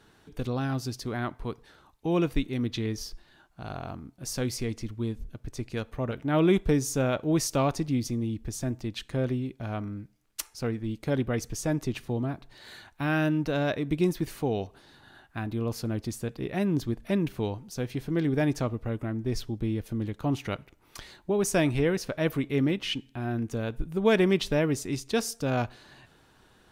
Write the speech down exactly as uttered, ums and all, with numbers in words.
that allows us to output all of the images um, associated with a particular product. Now, Loop is uh, always started using the percentage curly, um, sorry, the curly brace percentage format, and uh, it begins with four. And you'll also notice that it ends with end four. So if you're familiar with any type of program, this will be a familiar construct. What we're saying here is for every image, and uh, the, the word image there is, is just uh,